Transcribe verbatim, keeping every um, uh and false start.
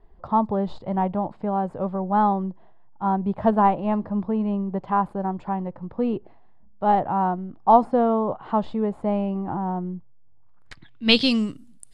accomplished, and I don't feel as overwhelmed um, because I am completing the task that I'm trying to complete. But um, also how she was saying, um, making